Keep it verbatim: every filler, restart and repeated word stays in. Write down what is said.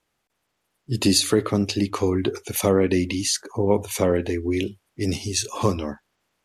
It is frequently called the Faraday disk or the Faraday wheel in his honour.